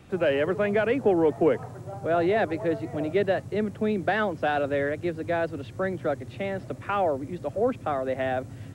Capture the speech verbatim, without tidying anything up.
today? Everything got equal real quick. Well, yeah, because when you get that in-between bounce out of there, it gives the guys with a spring truck a chance to power, use the horsepower they have